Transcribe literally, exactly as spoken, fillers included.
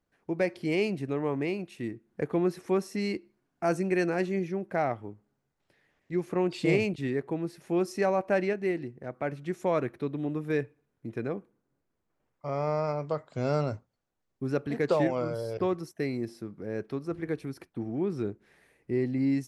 O back-end, normalmente, é como se fosse as engrenagens de um carro. E o Sim. front-end é como se fosse a lataria dele, é a parte de fora que todo mundo vê, entendeu? Ah, bacana. Os Então, aplicativos, é... todos têm isso. É, todos os aplicativos que tu usa, eles